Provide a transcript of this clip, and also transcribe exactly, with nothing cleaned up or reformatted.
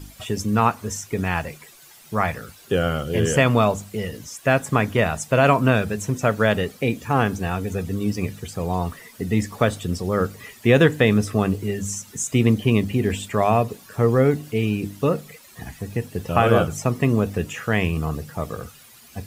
is not the schematic writer. Yeah, yeah, and yeah. Sam Wells is. That's my guess, but I don't know. But since I've read it eight times now, because I've been using it for so long, these questions lurk. The other famous one is Stephen King and Peter Straub co-wrote a book. I forget the title oh, yeah. of it. Something with a train on the cover. I